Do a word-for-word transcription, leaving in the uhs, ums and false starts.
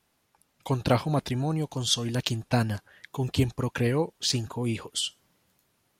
Contrajo matrimonio con Zoila Quintana, con quien procreó cinco hijos.